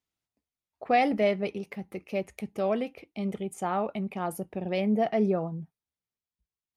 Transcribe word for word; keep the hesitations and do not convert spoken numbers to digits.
Quel veva il catechet catolic endrizzau en casa pervenda a Glion.